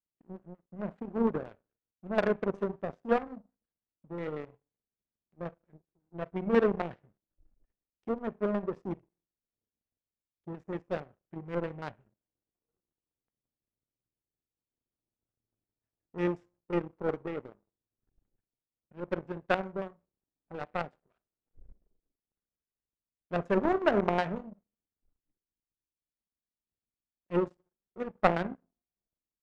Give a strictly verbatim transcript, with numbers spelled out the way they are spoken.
una figura, una representación de la, la primera imagen. ¿Qué me pueden decir? ¿Qué es esta primera imagen? Es el Cordero, representando a la Pascua. La segunda imagen es el pan